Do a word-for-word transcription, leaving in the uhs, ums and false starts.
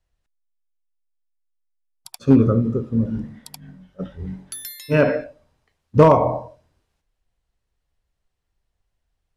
Sung datang itu kemana? Ngep, do.